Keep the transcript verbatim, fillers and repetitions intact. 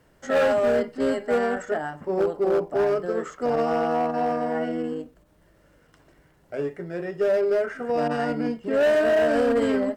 тебе в шапку подушкой. Ай, к меридельне шванки,